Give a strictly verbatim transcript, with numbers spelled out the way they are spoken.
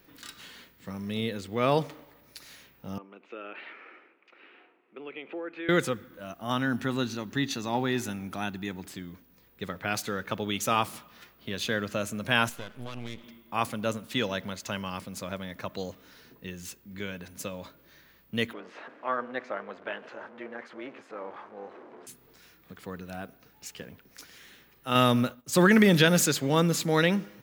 From me as well. Um, it's uh, been looking forward to. It's an uh, honor and privilege to preach as always, and glad to be able to give our pastor a couple weeks off. He has shared with us in the past that one week often doesn't feel like much time off, and so having a couple is good. And so Nick was arm, Nick's arm was bent to do next week, so we'll look forward to that. Just kidding. Um, so we're going to be in Genesis one this morning.